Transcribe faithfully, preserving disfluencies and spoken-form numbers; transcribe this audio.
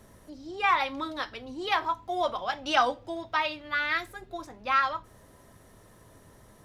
เฮียอะไรมึงอ่ะเป็นเฮียเพราะกูบอกว่าเดี๋ยวกูไปล้างซึ่งกูสัญญาว่า